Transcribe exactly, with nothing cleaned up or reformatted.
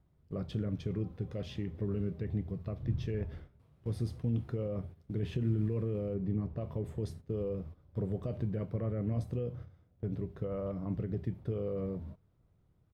la ce le-am cerut ca și probleme tehnico-tactice. Pot să spun că greșelile lor din atac au fost provocate de apărarea noastră, pentru că am pregătit